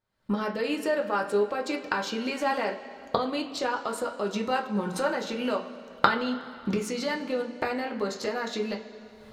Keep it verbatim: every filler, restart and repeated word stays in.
म्हादयी जर वाचोवपाचीच आशिल्ली जाल्यार अमीत शाह असो अजिबात म्हणचो नाशिल्लो आनी डिसिजन घेवन पॅनल बसचें नाशिल्लें.